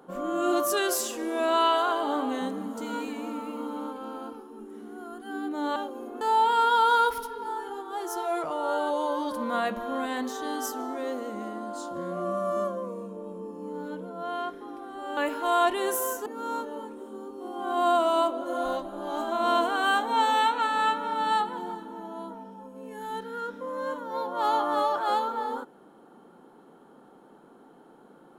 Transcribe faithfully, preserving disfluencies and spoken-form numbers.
Roots are strong and deep. My soft, my eyes are old, my branches rich and green. My heart is